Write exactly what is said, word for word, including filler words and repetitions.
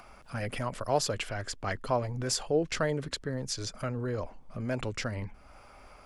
I account for all such facts by calling this whole train of experiences unreal, a mental train.